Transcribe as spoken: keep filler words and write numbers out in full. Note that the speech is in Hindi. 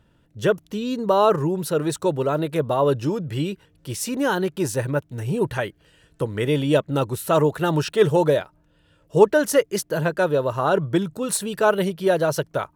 जब तीन बार रूम सर्विस को बुलाने के बावजूद भी किसी ने आने की ज़हमत नहीं उठाई तो मेरे लिए अपना गुस्सा रोकना मुश्किल हो गया। होटल से इस तरह का व्यवहार बिलकुल स्वीकार नहीं किया जा सकता।